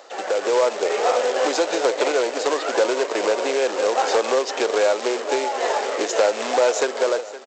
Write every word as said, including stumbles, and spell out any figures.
de banda. Muy satisfactorio también que son hospitales de primer nivel, ¿no? Que son los que realmente están más cerca a la